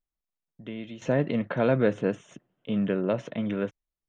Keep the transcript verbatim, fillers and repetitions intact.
They reside in Calabasas in the Los Angeles